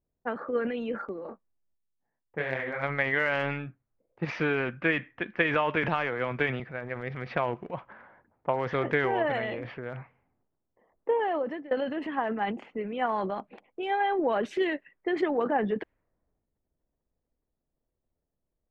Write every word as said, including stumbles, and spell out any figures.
想喝那一盒。对，可能每个人就是对对这一招对他有用，对你可能就没什么效果，包括说对我可能也是。对，我就觉得就是还蛮奇妙的，因为我是就是我感觉